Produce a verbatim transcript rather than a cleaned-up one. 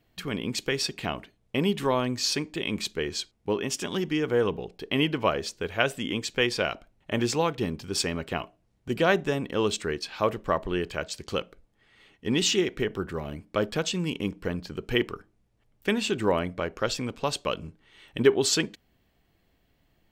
to an Inkspace account, any drawing synced to Inkspace will instantly be available to any device that has the Inkspace app and is logged in to the same account. The guide then illustrates how to properly attach the clip. Initiate paper drawing by touching the ink pen to the paper. Finish a drawing by pressing the plus button, and it will sync